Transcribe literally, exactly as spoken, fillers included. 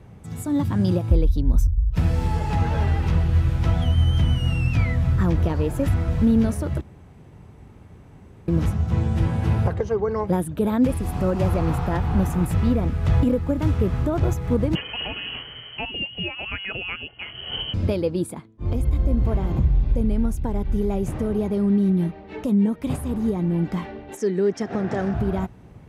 son la familia que elegimos. Aunque a veces ni nosotros. ¿Para qué soy bueno? Las grandes historias de amistad nos inspiran y recuerdan que todos podemos. Televisa. Esta temporada tenemos para ti la historia de un niño que no crecería nunca. Su lucha contra un pirata.